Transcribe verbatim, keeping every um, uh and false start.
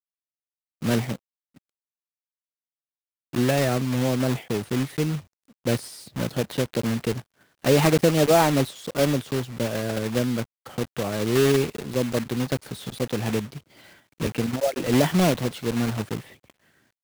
ملح. لا يا عم، هو ملح وفلفل بس، ما تحطش اكتر من كده. اي حاجه تانية بقى اعمل صوص، اعمل صوص بقى جنبك حطه عليه، ظبط دنيتك في الصوصات والحاجات دي. لكن هو اللحمه ما تحطش غير ملح وفلفل.